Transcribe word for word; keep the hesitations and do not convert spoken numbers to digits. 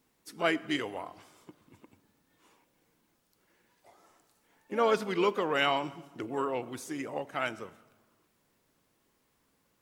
It might be a while. You know, as we look around the world, we see all kinds of